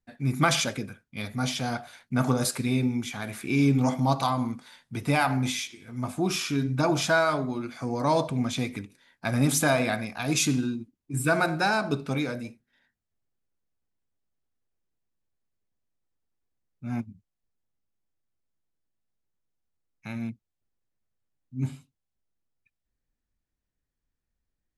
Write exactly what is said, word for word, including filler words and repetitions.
نتمشى كده يعني، نتمشى، ناكل ايس كريم، مش عارف ايه، نروح مطعم بتاع مش ما فيهوش دوشة والحوارات ومشاكل. انا نفسي يعني اعيش ال- الزمن ده بالطريقة دي. مم. مم.